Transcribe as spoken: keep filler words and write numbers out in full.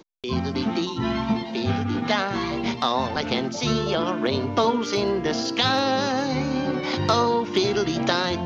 Diddly-dee, diddly-die, all I can see are rainbows in the sky. Oh, fiddly-die.